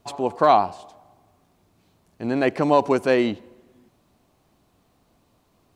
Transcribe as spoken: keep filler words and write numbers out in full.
gospel of Christ. And then they come up with a